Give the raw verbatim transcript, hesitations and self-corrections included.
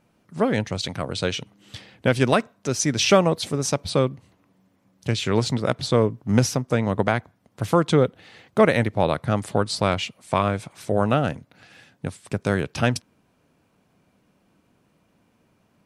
Really interesting conversation. Now, if you'd like to see the show notes for this episode, in case you're listening to the episode, missed something, want to go back, refer to it, go to andypaul.com forward slash 549. You'll get there, your time.